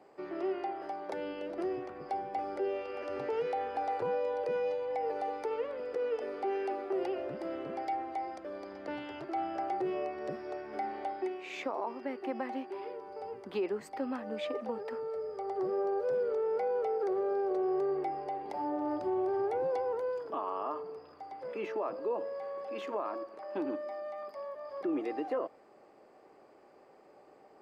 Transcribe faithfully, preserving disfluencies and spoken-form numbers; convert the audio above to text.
সব একেবারে গেরস্থ মানুষের মতো। আহ কি স্বাদ গো, কি স্বাদ। তুমি রেঁধেছ?